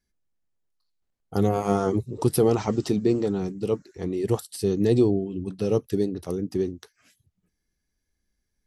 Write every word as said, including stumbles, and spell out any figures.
انا من كتر ما انا حبيت البنج انا اتدربت، يعني رحت نادي و- واتدربت بنج، اتعلمت بنج.